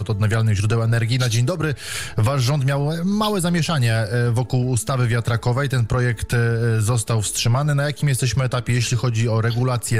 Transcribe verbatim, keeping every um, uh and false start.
od odnawialnych źródeł energii. Na dzień dobry wasz rząd miał małe zamieszanie wokół ustawy wiatrakowej. Ten projekt został wstrzymany. Na jakim jesteśmy etapie, jeśli chodzi o regulację